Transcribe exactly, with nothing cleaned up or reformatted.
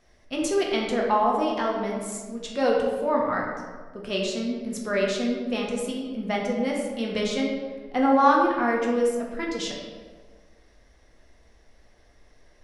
Into it enter all the elements which go to form art: vocation, inspiration, fantasy, inventiveness, ambition, and a long and arduous apprenticeship.